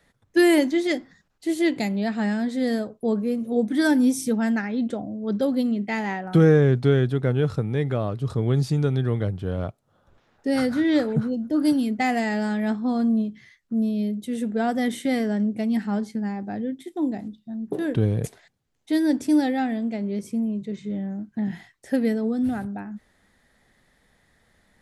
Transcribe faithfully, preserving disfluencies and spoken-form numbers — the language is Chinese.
对，就是就是感觉好像是我给我不知道你喜欢哪一种，我都给你带来了。对对，就感觉很那个，就很温馨的那种感觉。对，就是我就都给你带来了，然后你你就是不要再睡了，你赶紧好起来吧，就这种感觉，就是对真的听了让人感觉心里就是哎特别的温暖吧。